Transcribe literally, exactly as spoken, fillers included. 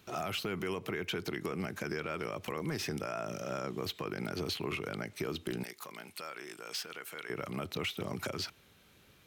A što je bilo prije četiri godine kad je radila program. Mislim da gospodin ne zaslužuje neki ozbiljni komentar i da se referiram na to što je on kazao.